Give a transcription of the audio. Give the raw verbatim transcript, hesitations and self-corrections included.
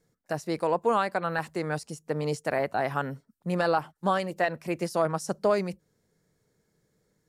Tässä viikonlopun aikana nähtiin myöskin sitten ministereitä ihan nimellä mainiten kritisoimassa toimittajia